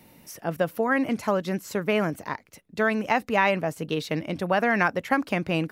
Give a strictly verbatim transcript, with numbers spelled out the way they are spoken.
of the Foreign Intelligence Surveillance Act during the F B I investigation into whether or not the Trump campaign